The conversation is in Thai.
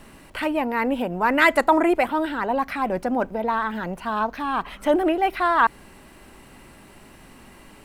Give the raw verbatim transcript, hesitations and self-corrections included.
ถ้าอย่างนั้นเห็นว่าน่าจะต้องรีบไปห้องอาหารแล้วล่ะค่ะเดี๋ยวจะหมดเวลาอาหารเช้าค่ะเชิญทางนี้เลยค่ะ